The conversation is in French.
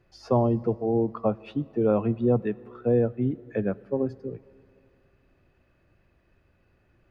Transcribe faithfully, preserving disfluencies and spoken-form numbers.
Centre hydrographique de la rivière des Prairies est la foresterie.